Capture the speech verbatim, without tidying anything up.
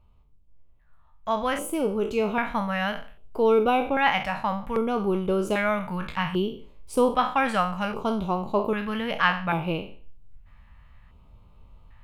অৱশ্যে উভতি অহাৰ সময়ত ক'ৰবাৰ পৰা এটা সম্পূৰ্ণ বুলডোজাৰৰ গোট আহি চৌপাশৰ জংঘলখন ধ্বংস কৰিবলৈ আগবাঢ়ে।